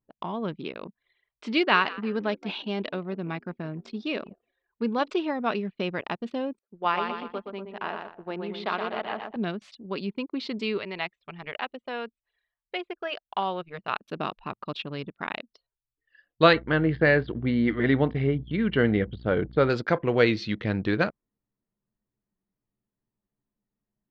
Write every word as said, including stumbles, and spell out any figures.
all of you. To do that, we would like to hand over the microphone to you. We'd love to hear about your favorite episodes, why you keep listening to us, when you shouted at us the most, what you think we should do in the next one hundred episodes, basically all of your thoughts about Pop Culturally Deprived. Like Mandy says, we really want to hear you during the episode, so there's a couple of ways you can do that.